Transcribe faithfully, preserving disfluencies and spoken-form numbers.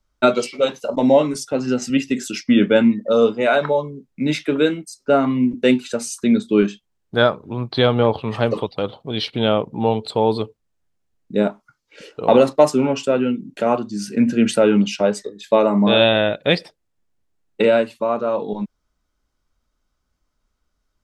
Ja, das bedeutet aber, morgen ist quasi das wichtigste Spiel. Wenn äh, Real morgen nicht gewinnt, dann denke ich, das Ding ist durch. Ja, und die haben ja auch einen Heimvorteil. Und die spielen ja morgen zu Hause. Ja. Aber Ja. das Barcelona-Stadion, gerade dieses Interim-Stadion ist scheiße. Ich war da mal, Äh, echt? ja, ich war da und